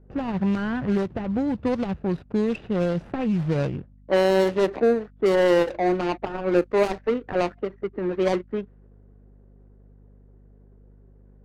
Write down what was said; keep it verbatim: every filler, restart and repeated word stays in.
clairement, le tabou autour de la fausse couche, euh, ça isole. Euh, je trouve qu'on n'en parle pas assez, alors que c'est une réalité